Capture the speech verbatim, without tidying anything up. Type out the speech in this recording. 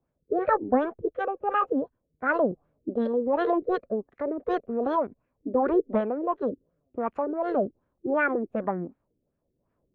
ᱤᱧ ᱫᱚ ᱵᱟᱹᱧ ᱴᱷᱤᱠᱟᱹ ᱞᱮᱫᱟ ᱡᱮ ᱟᱞᱮ ᱰᱮᱞᱤᱵᱷᱟᱨᱤ ᱞᱟᱹᱜᱤᱫ ᱚᱠᱛᱚ ᱱᱟᱹᱯᱤᱛ ᱟᱞᱮᱭᱟᱜ ᱫᱩᱨᱤᱵ ᱵᱮᱱᱟᱣ ᱞᱟᱹᱜᱤᱫ ᱠᱟᱸᱪᱟᱢᱟᱞ ᱞᱮ ᱧᱟᱢᱟ ᱥᱮ ᱵᱟᱝ।